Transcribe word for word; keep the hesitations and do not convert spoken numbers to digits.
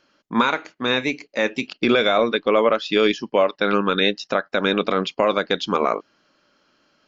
Marc mèdic, ètic i legal de col·laboració i suport en el maneig, tractament o transport d'aquests malalts.